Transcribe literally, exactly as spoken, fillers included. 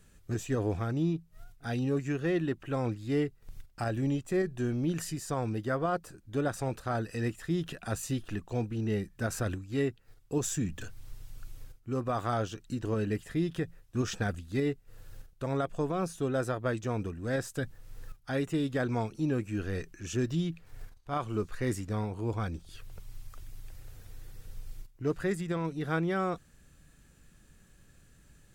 M. Rouhani a inauguré les plans liés à l'unité de mille six cents mégawatts de la centrale électrique à cycle combiné d'Assalouye au sud, le barrage hydroélectrique d'Oshnaviye dans la province de l'Azerbaïdjan de l'Ouest a été également inauguré jeudi par le président Rouhani. Le président iranien